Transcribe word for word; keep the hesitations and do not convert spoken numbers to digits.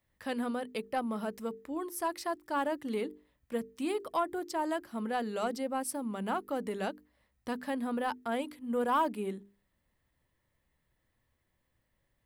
जखन हमर एकटा महत्वपूर्ण साक्षात्कारक लेल प्रत्येक ऑटो चालक हमरा लऽ जेबासँ मना कऽ देलक तखन हमरा आँखि नोड़ा गेल।